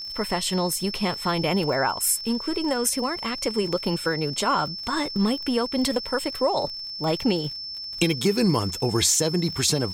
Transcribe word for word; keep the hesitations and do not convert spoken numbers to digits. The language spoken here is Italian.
Professionals you can't find anywhere else, including those who aren't actively looking for a new job, but might be open to the perfect role, like me. In a given month, over seventy percent of